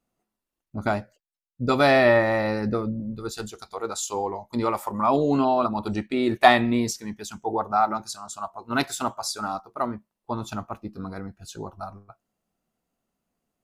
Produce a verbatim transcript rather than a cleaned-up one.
ok? Dove, do- dove c'è il giocatore da solo. Quindi ho la Formula uno, la MotoGP, il tennis, che mi piace un po' guardarlo, anche se non sono, appa- non è che sono appassionato, però mi- quando c'è una partita magari mi piace guardarla.